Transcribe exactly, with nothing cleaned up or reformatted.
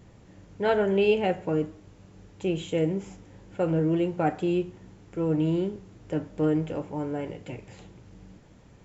not only have politicians from the ruling party the brunt of online attacks